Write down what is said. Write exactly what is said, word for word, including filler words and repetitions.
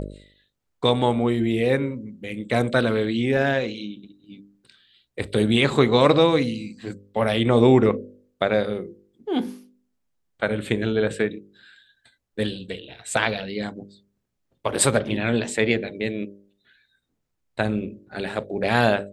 Como muy bien, me encanta la bebida y, y estoy viejo y gordo y por ahí no duro para, Mm, para el final de la serie, del- de la saga, digamos. Por eso terminaron la serie también tan a las apuradas.